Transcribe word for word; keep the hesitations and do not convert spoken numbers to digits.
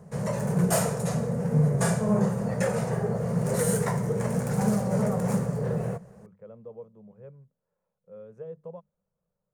والكلام ده برضو مهم. آه زائد طبعا